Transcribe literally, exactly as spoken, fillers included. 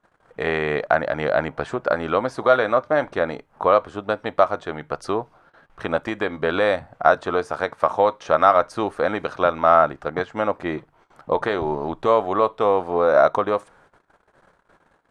אני, אני, אני פשוט, אני לא מסוגל ליהנות מהם, כי אני כל הפשוט מת מפחד שהם ייפצעו. מבחינתי דמבלה, עד שלא ישחק לפחות שנה רצוף, אין לי בכלל מה להתרגש ממנו, כי אוקיי, הוא, הוא טוב, הוא לא טוב, הוא, הכל יופי.